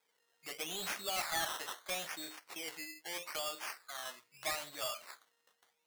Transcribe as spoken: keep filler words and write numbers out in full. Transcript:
The peninsula has extensive cases, orchards, and vineyards.